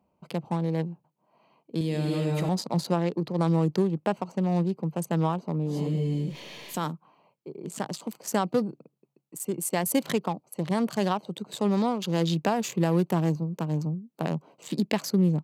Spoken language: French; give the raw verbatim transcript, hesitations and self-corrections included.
qu'apprend un élève et heu, en Et heu l'occurrence, en soirée autour d'un mojito, j'ai pas forcément envie qu'on me fasse la morale sur mes C'est enfin et ça je trouve que c'est un peu c'est c'est assez fréquent, c'est rien de très grave, surtout que sur le moment, je réagis pas, je suis là: «Oui, tu as raison, tu as raison, tu as» je suis hyper soumise, hein.